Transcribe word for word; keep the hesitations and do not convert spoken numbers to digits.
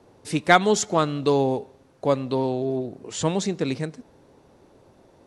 ¿Identificamos cuando, cuando somos inteligentes?